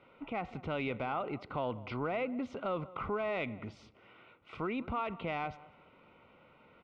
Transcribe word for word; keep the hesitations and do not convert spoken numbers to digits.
podcast to tell you about. It's called Dregs of Craigs. Free podcast.